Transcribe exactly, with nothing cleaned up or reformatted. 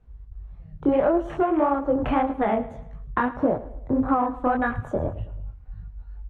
Dwi'n wrth fy modd yn cerdded ac yn hoff o natur.